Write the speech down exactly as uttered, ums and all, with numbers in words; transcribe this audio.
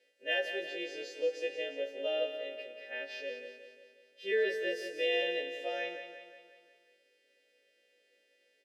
And that's when Jesus looks at him with love and compassion. Here is this man in fine